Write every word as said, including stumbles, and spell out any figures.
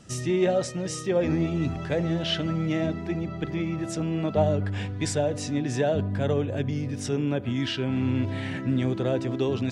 Ясности войны, конечно, нет и не предвидится, но так писать нельзя, король обидится, напишем, не утратив должность.